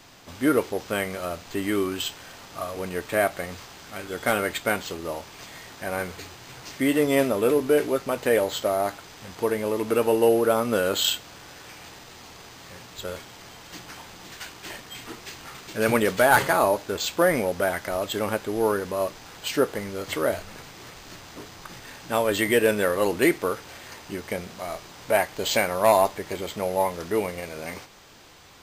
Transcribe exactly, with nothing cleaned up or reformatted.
a beautiful thing uh, to use uh, when you're tapping. Uh, they're kind of expensive though. And I'm feeding in a little bit with my tailstock and putting a little bit of a load on this. It's a, and then when you back out, the spring will back out, so you don't have to worry about stripping the thread. Now as you get in there a little deeper, you can uh, back the center off because it's no longer doing anything.